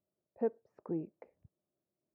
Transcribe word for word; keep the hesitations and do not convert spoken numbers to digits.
Pip squeak.